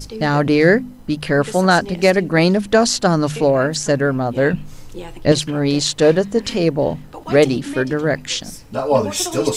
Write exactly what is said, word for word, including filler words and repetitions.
"Now, dear, be careful not to get a grain of dust on the floor," said her mother, as Marie stood at the table, ready for direction. Not while there's still a